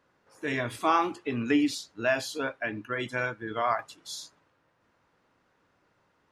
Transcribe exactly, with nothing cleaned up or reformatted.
They are found in these lesser and greater varieties.